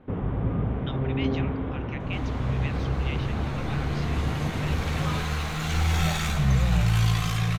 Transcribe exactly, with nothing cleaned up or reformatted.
En primer lloc, perquè aquests moviments sorgeixen a la base